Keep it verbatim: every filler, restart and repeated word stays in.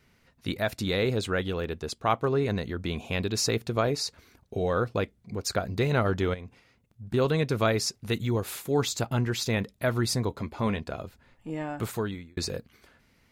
the F D A has regulated this properly and that you're being handed a safe device, or like what Scott and Dana are doing, building a device that you are forced to understand every single component of yeah. before you use it.